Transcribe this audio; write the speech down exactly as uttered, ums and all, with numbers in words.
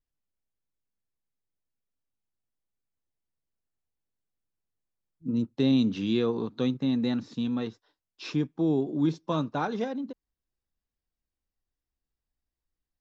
Entendi, eu, eu tô entendendo sim, mas tipo, o espantalho já era